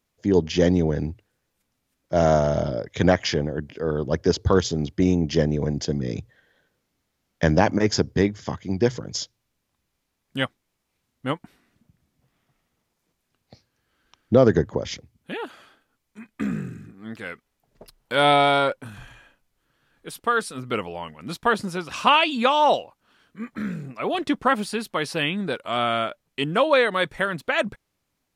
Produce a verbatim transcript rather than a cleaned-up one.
feel genuine uh, connection or or like this person's being genuine to me. And that makes a big fucking difference. Yeah. Yep. Another good question. Yeah. Okay. Uh, this person is a bit of a long one. This person says, "Hi, y'all. I want to preface this by saying that uh, in no way are my parents bad